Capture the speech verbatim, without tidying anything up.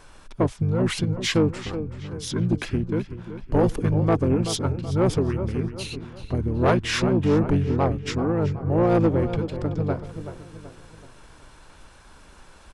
of nursing children is indicated both in mothers and nursery maids by the right shoulder being larger and more elevated than the left.